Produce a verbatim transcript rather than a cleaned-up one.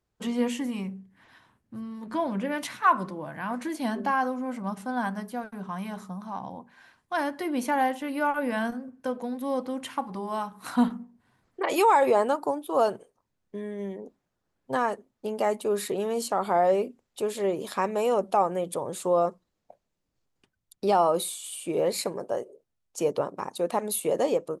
这些事情，嗯，跟我们这边差不多。然后之前大家都说什么芬兰的教育行业很好，我感觉对比下来，这幼儿园的工作都差不多啊。那幼儿园的工作，嗯，那应该就是因为小孩儿就是还没有到那种说要学什么的阶段吧，就他们学的也不